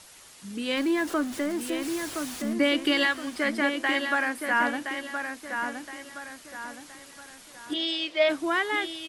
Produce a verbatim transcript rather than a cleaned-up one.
Viene y acontece, Viene y acontece de que la muchacha de está, que embarazada, la muchacha está embarazada, está embarazada, y dejó a la